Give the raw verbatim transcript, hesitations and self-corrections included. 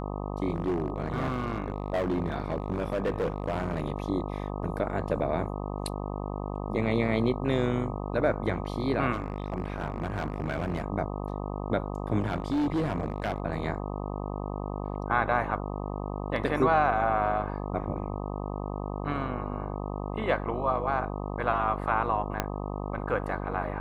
จีนอยู่อะไรเงี้ยเกาหลีเหนือเขาไม่ค่อยได้เปิดกว้างอะไรเงี้ยพี่มันก็อาจจะแบบว่ายังไงยังไงนิดนึงแล้วแบบอย่างพี่ล่ะคำถามมาถามผมไหมวันเนี้ยแบบแบบผมถามพี่พี่ถามผมกลับอะไรเงี้ยอ่าได้ครับอย่างเช่นว่าครับผมอืมพี่อยากรู้ว่าว่าเวลาฟ้าร้องเนี่ยมันเกิดจากอะไรครับ